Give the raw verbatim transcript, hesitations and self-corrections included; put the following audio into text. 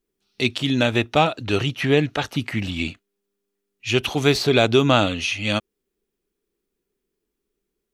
et qu'il n'avait pas de rituel particulier. Je trouvais cela dommage et un